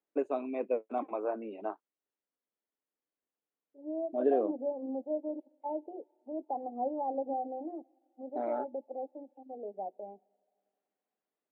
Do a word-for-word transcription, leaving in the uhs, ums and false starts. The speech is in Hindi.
सॉन्ग में तो इतना मजा नहीं है ना। ये समझ रहे हो? मुझे मुझे जो लगता है कि ये तन्हाई वाले गाने ना मुझे हाँ। थोड़ा डिप्रेशन से में ले जाते हैं।